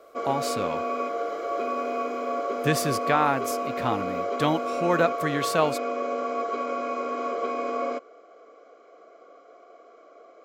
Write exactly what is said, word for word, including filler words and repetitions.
also. This is God's economy. Don't hoard up for yourselves